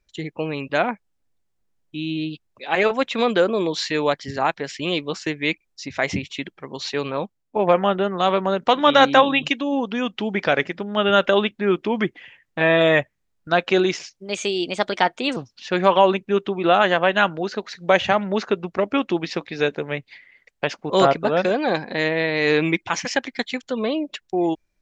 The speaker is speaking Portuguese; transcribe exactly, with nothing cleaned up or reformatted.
te recomendar. E aí eu vou te mandando no seu WhatsApp, assim, aí você vê se faz sentido pra você ou não. Pô, vai mandando lá, vai mandando. Pode mandar até o E link do, do YouTube, cara. Que tu mandando até o link do YouTube. É. Naqueles. Nesse, nesse aplicativo? Se eu jogar o link do YouTube lá, já vai na música. Eu consigo baixar a música do próprio YouTube se eu quiser também. Pra Oh, escutar, que tá vendo? bacana. É, me passa esse aplicativo também, tipo.